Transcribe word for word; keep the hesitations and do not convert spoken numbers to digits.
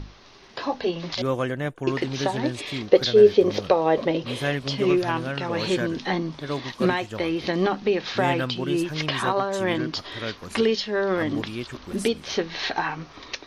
이와 관련해 볼로디미르 젤렌스키 우크라이나 대통령은 미사일 공격을 가능한 러시아를 테러 국가로 규정하고 유엔 안보리 상임이사 지위를 박탈할 것을 안보리에 촉구했습니다.